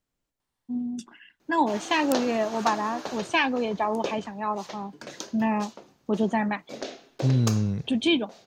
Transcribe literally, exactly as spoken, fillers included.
嗯，那我下个月我把它，我下个月假如还想要的话，那我就再买，嗯，就这种。